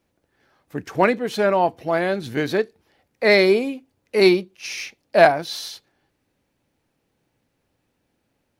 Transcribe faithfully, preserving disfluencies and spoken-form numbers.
For twenty percent off plans, visit A H S